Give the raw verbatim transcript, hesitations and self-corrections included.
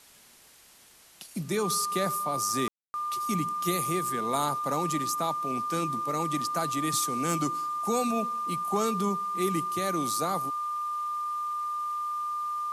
O que Deus quer fazer? O que Ele quer revelar? Para onde Ele está apontando? Para onde Ele está direcionando? Como e quando Ele quer usar você?